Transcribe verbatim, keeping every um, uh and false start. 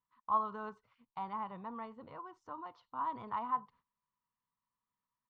all of those, and I had to memorize them. It was so much fun, and I had